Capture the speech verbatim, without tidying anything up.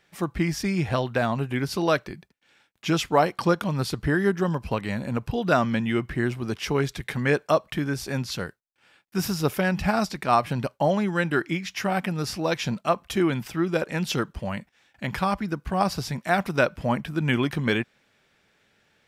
For P C, held down to do to selected. Just right-click on the Superior Drummer plugin and a pull-down menu appears with a choice to commit up to this insert. This is a fantastic option to only render each track in the selection up to and through that insert point and copy the processing after that point to the newly committed.